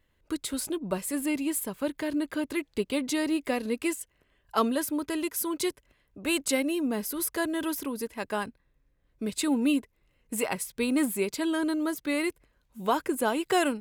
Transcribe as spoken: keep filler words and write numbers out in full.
بہٕ چھس نہٕ بسہِ ذریعہٕ سفر کرنہٕ خٲطرٕ ٹکٹ جٲری کرنہٕ کس عملس متعلق سوچتھ بے چینی محسوس کرنہ رُس روزتھ ہیکان۔ مےٚ چھےٚ امید ز اسہ پیٚیہ نہٕ زیچھن لٲنن منٛز پیٲرتھ وق ضایع کرن۔